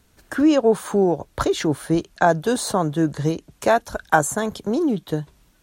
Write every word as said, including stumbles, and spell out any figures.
Cuire au four préchauffé à deux cents degrés quatre à cinq minutes.